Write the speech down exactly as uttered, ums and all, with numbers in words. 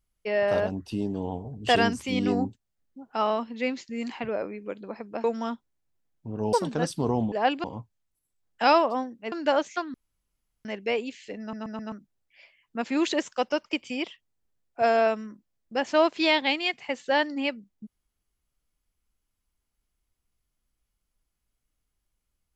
آه، تارانتينو، جيمس تارانتينو. دين. اه جيمس دين حلو قوي برضو، بحبها. روما. روما أصلا كان اسمه روما. الألبوم. آه. اه اه الألبوم ده اصلا من الباقي في انه إنه ما فيهوش اسقاطات كتير. أم، بس هو في اغاني تحسها ان هي